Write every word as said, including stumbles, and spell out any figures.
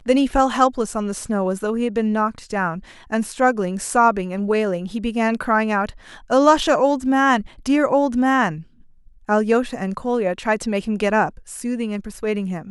Then he fell helpless on the snow as though he had been knocked down, and struggling, sobbing, and wailing, he began crying out, "Elisha, old man! Dear old man!" Alyosha and Kolya tried to make him get up, soothing and persuading him.